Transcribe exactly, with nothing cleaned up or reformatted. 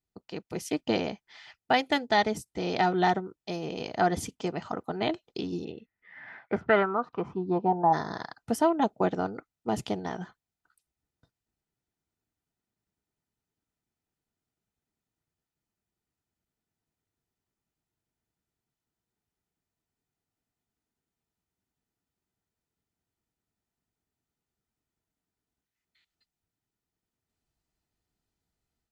Que pues sí, que va a intentar este hablar eh, ahora sí que mejor con él y esperemos que sí lleguen a pues a un acuerdo, ¿no? Más que nada.